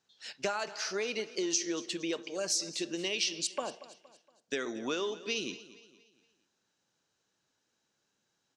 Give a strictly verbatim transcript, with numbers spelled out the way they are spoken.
God created Israel to be a blessing to the nations, but there will be